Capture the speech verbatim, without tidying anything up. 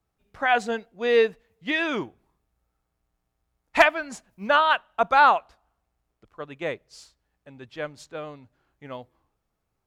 present with you. Heaven's not about the pearly gates and the gemstone, you know,